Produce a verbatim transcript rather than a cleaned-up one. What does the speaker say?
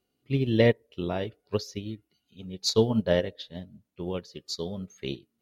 Simply let life proceed in its own direction towards its own fate.